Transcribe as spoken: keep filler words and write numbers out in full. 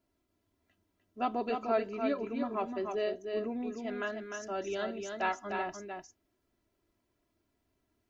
و با به‌کارگیری علوم حافظه، علومی که من سالیان است در آن دست